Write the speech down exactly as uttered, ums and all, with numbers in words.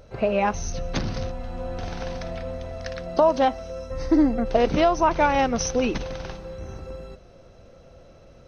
Past. Told ya. It feels like I am asleep.